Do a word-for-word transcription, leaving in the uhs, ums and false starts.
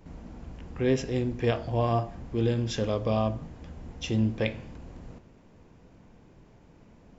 Grace Yin Peck Ha William Shellabear Chin Peng